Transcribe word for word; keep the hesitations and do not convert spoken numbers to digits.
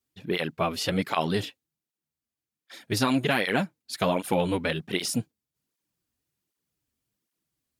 ved hjelp av kjemikalier. Hvis han greier det, skal han få Nobelprisen.